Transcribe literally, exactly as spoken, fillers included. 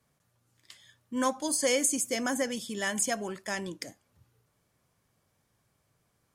No posee sistemas de vigilancia volcánica.